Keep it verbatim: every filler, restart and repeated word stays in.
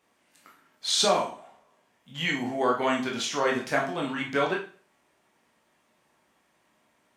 So, you who are going to destroy the temple and rebuild it,